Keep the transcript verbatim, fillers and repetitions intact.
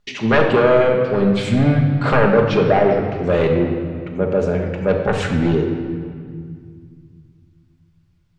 Je trouvais que, point de vue combat de Jedi, je le trouvais lourd. Je le trouvais pesant, je le trouvais pas fluide.